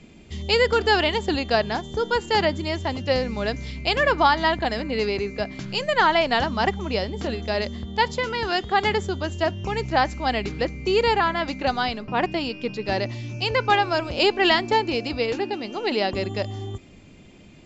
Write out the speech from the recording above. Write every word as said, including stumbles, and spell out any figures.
இது குறித்து அவர் என்ன சொல்லியிருக்காருன்னா, சூப்பர் ஸ்டார் ரஜினியை சந்தித்ததன் மூலம் என்னோட வாழ்நாள் கனவு நிறைவேறியிருக்கு. இந்த நாளை என்னால மறக்க முடியாதுன்னு சொல்லியிருக்காரு. தற்சமயம் இவர் கன்னட சூப்பர் ஸ்டார் புனித் ராஜ்குமார் நடிப்புல தீரரான விக்ரமா எனும் படத்தை இயக்கிட்டு இருக்காரு. இந்த படம் வரும் ஏப்ரல் அஞ்சாம் தேதி உலகம் எங்கும் வெளியாக இருக்கு.